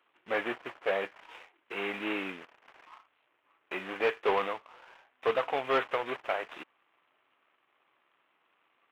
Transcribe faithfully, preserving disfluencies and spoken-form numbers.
Mas esses pés, eles, eles detonam toda a conversão do site.